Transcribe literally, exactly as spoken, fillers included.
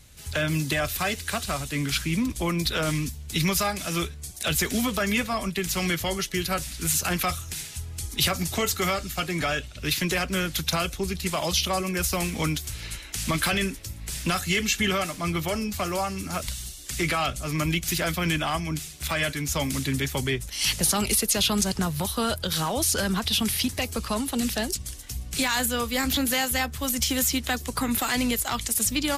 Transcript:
Ähm, der Fight Cutter hat den geschrieben und ähm, ich muss sagen, also als der Uwe bei mir war und den Song mir vorgespielt hat, ist es einfach, ich habe ihn kurz gehört und fand den geil. Also ich finde, der hat eine total positive Ausstrahlung, der Song, und man kann ihn nach jedem Spiel hören, ob man gewonnen, verloren hat, egal. Also man liegt sich einfach in den Armen und feiert den Song und den B V B. Der Song ist jetzt ja schon seit einer Woche raus. Ähm, habt ihr schon Feedback bekommen von den Fans? Ja, also wir haben schon sehr, sehr positives Feedback bekommen, vor allen Dingen jetzt auch, dass das Video